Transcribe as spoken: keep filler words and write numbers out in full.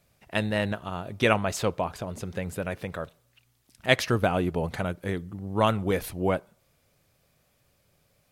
and then uh, get on my soapbox on some things that I think are extra valuable and kind of uh, run with what